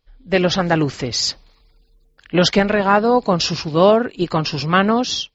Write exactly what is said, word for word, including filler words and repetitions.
de los andaluces, los que han regado con su sudor y con sus manos